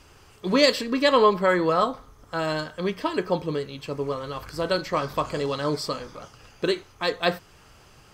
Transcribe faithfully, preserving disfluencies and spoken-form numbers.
we actually we get along very well, uh, and we kind of complement each other well enough because I don't try and fuck anyone else over. But it, I, I